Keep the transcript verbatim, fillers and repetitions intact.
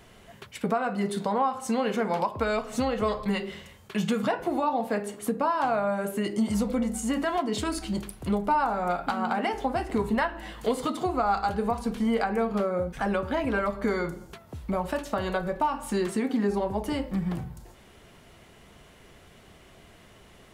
Je peux pas m'habiller tout en noir, sinon les gens ils vont avoir peur, sinon les gens... Mais je devrais pouvoir en fait, c'est pas... Euh, ils ont politisé tellement des choses qui n'ont pas euh, à, à l'être en fait, qu'au final on se retrouve à, à devoir se plier à, leur, euh, à leurs règles alors que... Bah en fait, il n'y en avait pas, c'est eux qui les ont inventées. Mm-hmm.